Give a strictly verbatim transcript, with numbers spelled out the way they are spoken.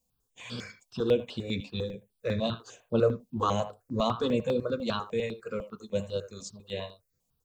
चलो ठीक है, है ना? मतलब वहाँ वहाँ पे नहीं था मतलब यहाँ पे करोड़पति बन जाते उसमें क्या है?